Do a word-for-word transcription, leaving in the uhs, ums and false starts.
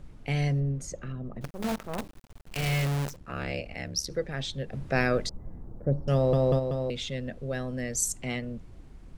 and um, I'm from Hong Kong, and I am super passionate about personal wellness and